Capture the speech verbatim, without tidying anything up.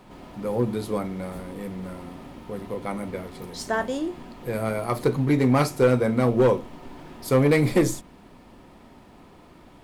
The oldest one uh, in uh, what you call Canada actually. Study? Uh, after completing master, then now work. So meaning is